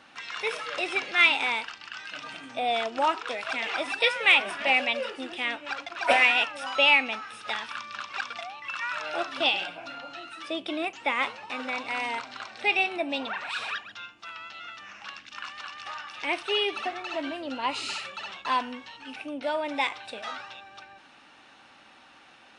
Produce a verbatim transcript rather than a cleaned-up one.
This isn't my uh, uh, walkthrough account. It's just my experimenting account where I experiment stuff. Okay, so you can hit that and then uh, put in the mini mush. After you put in the mini mush, um, you can go in that tube.